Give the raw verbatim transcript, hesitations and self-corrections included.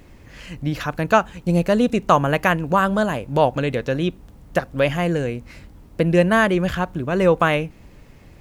ดีครับกันก็ยังไงก็รีบติดต่อมาแล้วกันว่างเมื่อไหร่บอกมาเลยเดี๋ยวจะรีบจัดไว้ให้เลยเป็นเดือนหน้าดีไหมครับหรือว่าเร็วไป